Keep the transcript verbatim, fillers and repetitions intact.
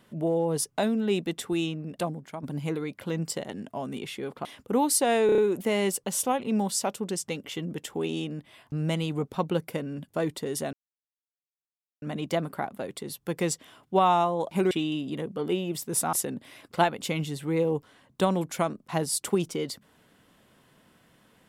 was only between Donald Trump and Hillary Clinton on the issue of climate. But also there's a slightly more subtle distinction between many Republican voters and many Democrat voters, because while Hillary, you know, believes the science and climate change is real, Donald Trump has tweeted